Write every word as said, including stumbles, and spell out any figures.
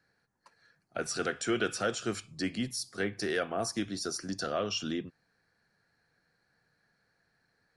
Als Redakteur der Zeitschrift De Gids prägte er maßgeblich das literarische Leben.